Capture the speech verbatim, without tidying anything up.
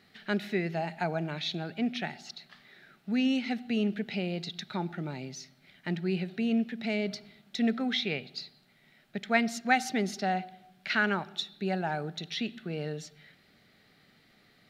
and further our national interest. We have been prepared to compromise, and we have been prepared to negotiate. But Westminster cannot be allowed to treat Wales